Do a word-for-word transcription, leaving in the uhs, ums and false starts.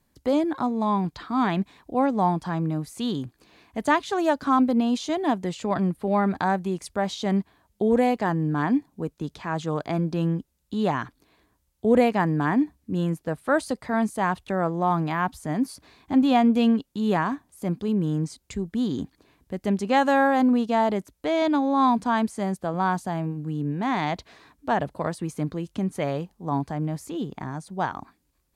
been a long time or long time no see. It's actually a combination of the shortened form of the expression 오래간만 with the casual ending 이야. 오래간만 means the first occurrence after a long absence, and the ending 이야 simply means to be. Put them together and we get it's been a long time since the last time we met, but of course we simply can say long time no see as well.